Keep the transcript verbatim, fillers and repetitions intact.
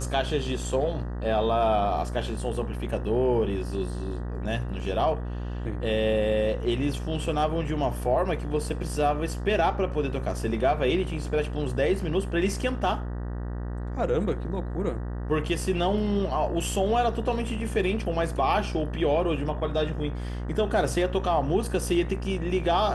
as caixas de som, ela, as caixas de som, os amplificadores, os, né, no geral, é, eles funcionavam de uma forma que você precisava esperar para poder tocar. Você ligava ele e tinha que esperar tipo uns dez minutos para ele esquentar. Caramba, que loucura. Porque senão o som era totalmente diferente, ou mais baixo, ou pior, ou de uma qualidade ruim. Então, cara, você ia tocar uma música, você ia ter que ligar